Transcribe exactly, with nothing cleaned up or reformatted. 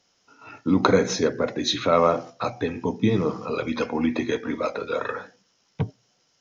Lucrezia partecipava a tempo pieno alla vita politica e privata del re.